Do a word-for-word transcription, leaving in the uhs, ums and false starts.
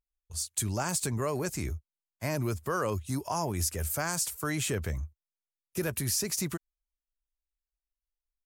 to last and grow with you. And with Burrow, you always get fast, free shipping. Get up to sixty percent